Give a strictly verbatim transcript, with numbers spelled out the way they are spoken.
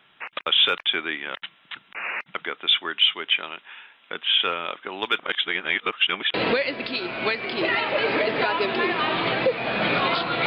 uh, set to the, uh, I've got this weird switch on it. It's, uh, I've got a little bit, actually, where is the key? Where's the key? Where's the goddamn key?